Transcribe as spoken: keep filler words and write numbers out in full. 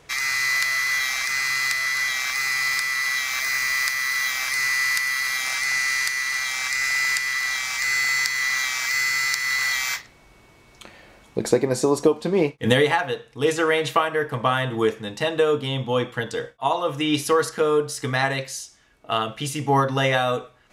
Looks like an oscilloscope to me. And there you have it, laser rangefinder combined with Nintendo Game Boy printer. All of the source code, schematics, um, P C board layout,